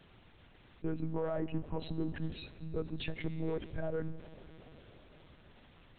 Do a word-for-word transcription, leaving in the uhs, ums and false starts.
There's a variety of possibilities, but the check and word pattern